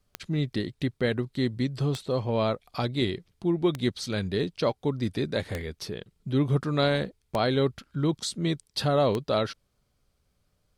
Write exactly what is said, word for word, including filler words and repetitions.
মিনিটে একটি প্যাডকে বিধ্বস্ত হওয়ার আগে পূর্ব গিপসল্যান্ডে চক্কর দিতে দেখা গেছে। দুর্ঘটনায় পাইলট লুক স্মিথ ছাড়াও তার